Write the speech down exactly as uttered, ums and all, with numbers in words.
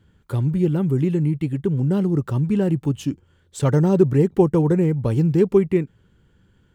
கம்பியெல்லாம் வெளில நீட்டிகிட்டு முன்னால ஒரு கம்பி லாரி போச்சு, சடனா அது பிரேக் போட்ட உடனே பயந்தே போயிட்டேன்.